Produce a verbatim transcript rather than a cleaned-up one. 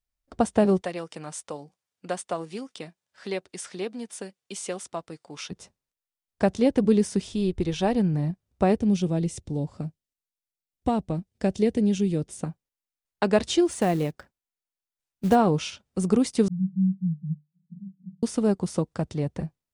Поставил тарелки на стол, достал вилки, хлеб из хлебницы и сел с папой кушать. Котлеты были сухие и пережаренные, поэтому жевались плохо. «Папа, котлета не жуется». Огорчился Олег. «Да уж», с грустью вкусывая кусок котлеты.